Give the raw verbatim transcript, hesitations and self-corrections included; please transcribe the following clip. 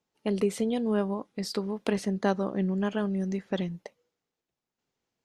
El diseño nuevo estuvo presentado en una reunión diferente.